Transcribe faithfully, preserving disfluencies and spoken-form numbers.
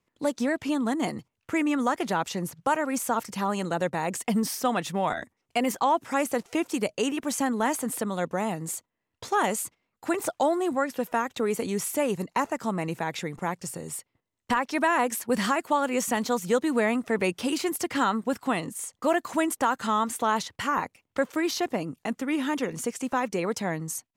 Like European linen, premium luggage options, buttery soft Italian leather bags, and so much more. And is all priced at fifty to eighty percent less than similar brands. Plus, Quince only works with factories that use safe and ethical manufacturing practices. Pack your bags with high-quality essentials you'll be wearing for vacations to come with Quince. Go to quince dot com slash pack for free shipping and three sixty-five day returns.